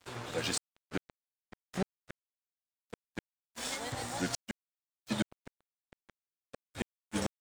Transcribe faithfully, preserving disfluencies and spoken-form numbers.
bah, j'essaie de... le type de...